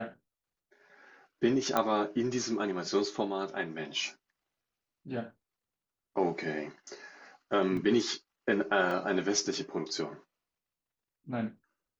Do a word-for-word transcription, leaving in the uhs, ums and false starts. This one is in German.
Bin ich aber in diesem Animationsformat ein Mensch? Ja. Okay. Ähm, bin ich in, äh, eine westliche Produktion? Nein.